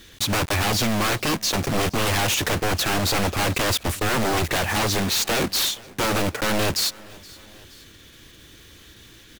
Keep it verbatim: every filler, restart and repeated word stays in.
It's about the housing market, something we've rehashed a couple of times on the podcast before, where we've got housing starts, building permits,